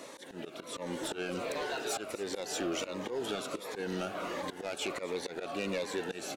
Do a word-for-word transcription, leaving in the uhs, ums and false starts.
dotyczący cyfryzacji urzędu. W związku z tym dwa ciekawe zagadnienia. Z jednej strony